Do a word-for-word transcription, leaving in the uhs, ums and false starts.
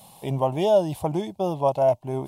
involveret i forløbet, hvor der blev